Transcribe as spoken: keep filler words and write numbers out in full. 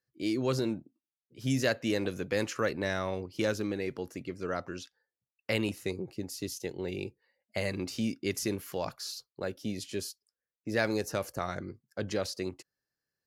it wasn't. He's at the end of the bench right now. He hasn't been able to give the Raptors anything consistently, and he it's in flux. Like he's just he's having a tough time adjusting to